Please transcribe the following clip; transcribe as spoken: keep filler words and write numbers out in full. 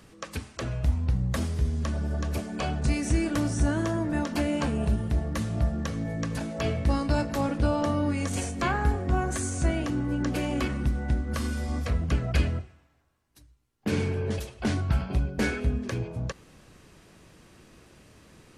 Desilusão, meu bem, quando acordou estava sem ninguém.